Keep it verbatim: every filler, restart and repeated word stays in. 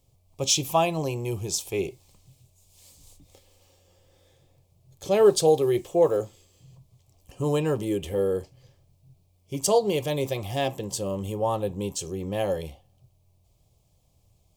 But she finally knew his fate. Clara told a reporter who interviewed her, "He told me if anything happened to him, he wanted me to remarry."